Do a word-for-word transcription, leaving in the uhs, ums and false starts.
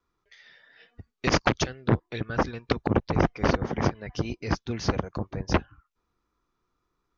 Escuchando el más lento cortes que se ofrecen aquí es dulce recompensa.